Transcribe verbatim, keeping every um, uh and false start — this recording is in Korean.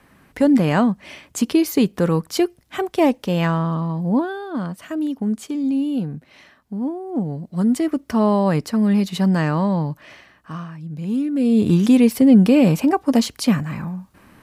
표인데요. 지킬 수 있도록 쭉 함께 할게요. 와, 삼이공칠 님. 오, 언제부터 애청을 해주셨나요? 아, 매일매일 일기를 쓰는 게 생각보다 쉽지 않아요.